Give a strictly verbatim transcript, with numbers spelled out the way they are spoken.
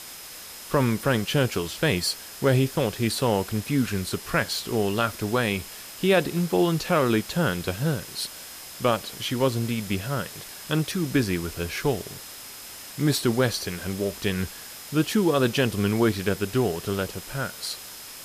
From Frank Churchill's face, where he thought he saw confusion suppressed or laughed away, he had involuntarily turned to hers, but she was indeed behind, and too busy with her shawl. Mister Weston had walked in. The two other gentlemen waited at the door to let her pass.